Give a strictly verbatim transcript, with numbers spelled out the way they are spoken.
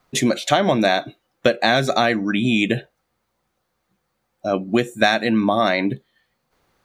too much time on that. But as I read uh, with that in mind,